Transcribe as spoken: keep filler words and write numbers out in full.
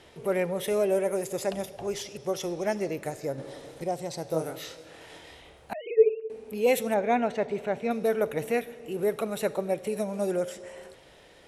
por el museo a lo largo de estos años pues, y por su gran dedicación. Gracias a todos. Y es una gran satisfacción verlo crecer y ver cómo se ha convertido en uno de los